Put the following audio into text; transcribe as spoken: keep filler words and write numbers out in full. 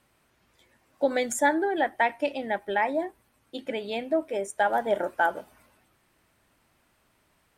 Comenzando el ataque en la playa y creyendo que estaba derrotado.